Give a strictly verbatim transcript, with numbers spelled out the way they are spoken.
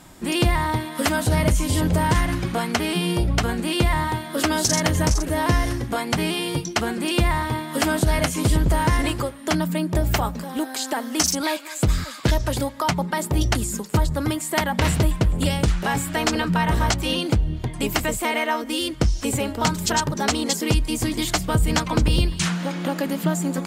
Dia, os meus seres se juntaram. Bom dia, bom dia. Os meus seres acordaram. Bom dia, bom dia. Os meus seres se juntaram. Nico, tô na frente da foca. Look está livre like. Rapas do copo, beste isso. Faz também ser a beste. Yeah, basta terminam para ratinho. Difícil ser Heraldine. Dizem ponto fraco da mina. Street e os discos possam não combinam. Troca de flow, sinto